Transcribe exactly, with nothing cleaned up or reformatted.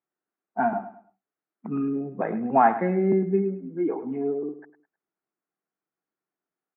À, ừm, vậy ngoài cái ví ví dụ như